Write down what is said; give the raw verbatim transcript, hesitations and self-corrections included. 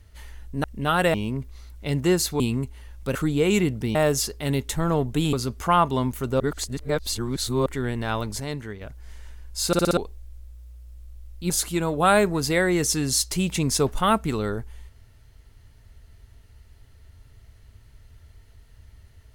not, not a being, and this being, but a created being as an eternal being was a problem for the in Alexandria. So, you know, why was Arius's teaching so popular?